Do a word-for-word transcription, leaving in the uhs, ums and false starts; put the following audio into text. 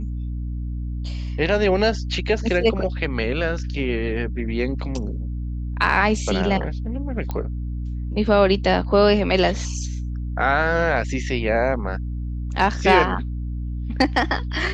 Era de unas chicas que eran como gemelas que vivían como Ay, sí, para... la, No me recuerdo. mi favorita, Juego de Gemelas. Ah, así se llama. Sí, Ajá.